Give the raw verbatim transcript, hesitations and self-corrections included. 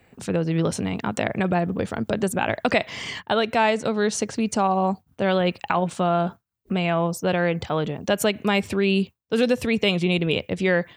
For those of you listening out there, no, but I have a boyfriend, but it doesn't matter. Okay. I like guys over six feet tall. They're like alpha males that are intelligent. That's like my three. Those are the three things you need to meet. If you're